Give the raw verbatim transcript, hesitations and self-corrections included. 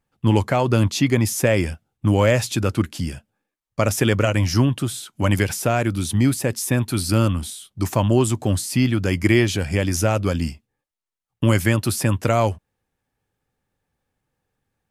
no local da antiga Nicéia, no oeste da Turquia, para celebrarem juntos o aniversário dos mil e setecentos anos do famoso concílio da Igreja realizado ali. Um evento central